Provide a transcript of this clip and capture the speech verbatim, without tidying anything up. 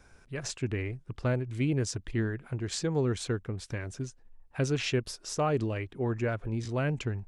Yesterday, the planet Venus appeared under similar circumstances as a ship's sidelight or Japanese lantern.